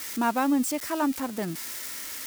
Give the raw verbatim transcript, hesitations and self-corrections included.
माबा मोनसे खालामथारदों.